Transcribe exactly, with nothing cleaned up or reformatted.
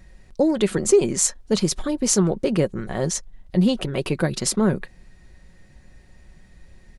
All the difference is that his pipe is somewhat bigger than theirs, and he can make a greater smoke.